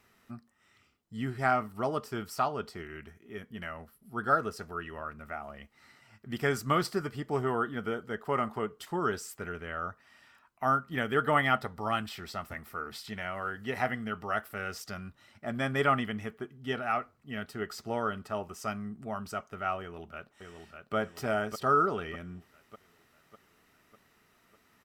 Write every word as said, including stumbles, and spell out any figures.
you have relative solitude, you know, regardless of where you are in the valley. Because most of the people who are, you know, the, the quote unquote tourists that are there aren't, you know, they're going out to brunch or something first, you know, or get having their breakfast, and, and then they don't even hit the, get out, you know, to explore until the sun warms up the valley a little bit, a little bit. But uh, start early and